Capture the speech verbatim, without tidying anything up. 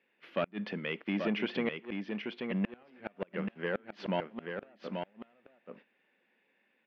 funded to make these funded interesting, make these interesting, and now you have like a very small, very small amount of them.